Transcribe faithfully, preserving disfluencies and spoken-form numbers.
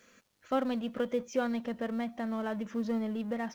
Forme di protezione che permettano la diffusione libera